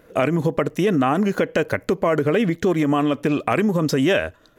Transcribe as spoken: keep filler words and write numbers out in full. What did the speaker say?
அறிமுகப்படுத்திய நான்கு கட்ட கட்டுப்பாடுகளை விக்டோரியா மாநிலத்தில் அறிமுகம் செய்ய